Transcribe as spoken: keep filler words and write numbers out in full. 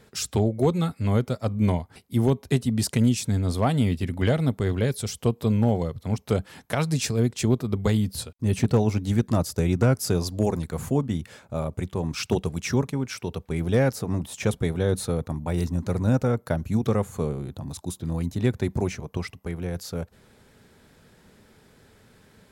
что угодно, но это одно. И вот эти бесконечные названия, ведь регулярно появляется что-то новое, потому что каждый человек чего-то боится. Я читал уже девятнадцатая редакция сборника фобий, а, притом что-то вычеркивают, что-то появляется. Ну, сейчас появляются там боязнь интернета, компьютеров, там, искусственного интеллекта и прочего, то, что появляется...